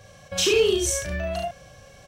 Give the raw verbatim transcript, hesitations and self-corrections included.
Cheese!